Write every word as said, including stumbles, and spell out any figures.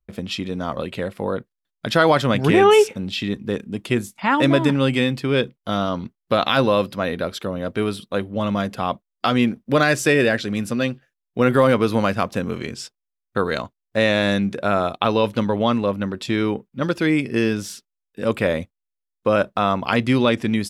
and she did not really care for it. I tried watching with my kids, really? and she didn't. The, the kids, How Emma not? didn't really get into it. Um, but I loved Mighty Ducks growing up. It was like one of my top. I mean, when I say it, it actually means something. When I'm growing up, it was one of my top ten movies, for real. And uh, I love number one, love number two. Number three is okay, but um, I do like the new